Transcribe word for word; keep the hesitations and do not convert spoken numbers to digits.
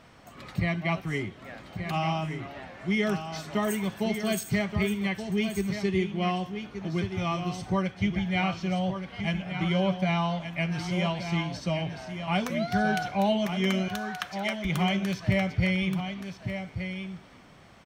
Cam Guthrie. Um, we are starting a full-fledged campaign next week in the city of Guelph with uh, the support of Q P National and the O F L and the C L C. So I would encourage all of you to get behind this campaign.